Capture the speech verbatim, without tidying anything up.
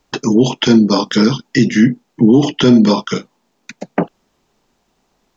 Wurtemberger et du Wurtemberger.